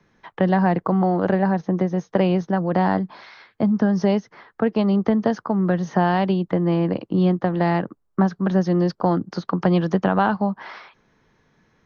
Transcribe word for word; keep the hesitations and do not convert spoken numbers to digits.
relajar como relajarse ante ese estrés laboral. Entonces, ¿por qué no intentas conversar y tener y entablar más conversaciones con tus compañeros de trabajo?